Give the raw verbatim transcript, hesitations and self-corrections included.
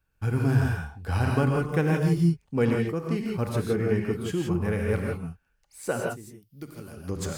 हरूमा घर मर्मतका लागि मैले कति खर्च गरिरहेको छु भनेर हेर्न साँच्चै दुःख लाग्दो छ।